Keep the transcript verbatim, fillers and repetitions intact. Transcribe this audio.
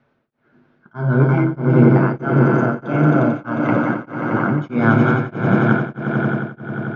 阿女聽到要打針就驚到發蹄突，攬住阿媽喊